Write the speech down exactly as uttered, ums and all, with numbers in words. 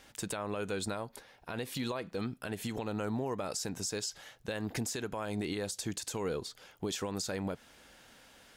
to download those now. And if you like them, and if you want to know more about synthesis, then consider buying the E S two tutorials, which are on the same web.